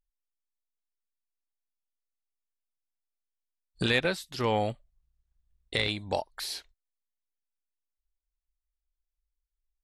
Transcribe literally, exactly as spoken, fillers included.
Let us draw a box.